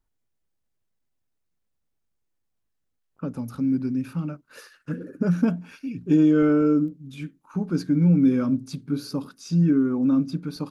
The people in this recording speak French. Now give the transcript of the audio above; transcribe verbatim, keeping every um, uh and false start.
Ah, t'es en train de me donner faim là. Et euh, du coup, parce que nous, on est un petit peu sortis, euh, on a un petit peu sorti